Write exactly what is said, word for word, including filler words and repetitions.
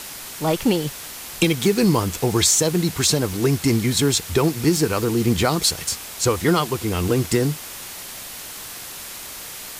Like me. In a given month, over seventy percent of LinkedIn users don't visit other leading job sites. So if you're not looking on LinkedIn...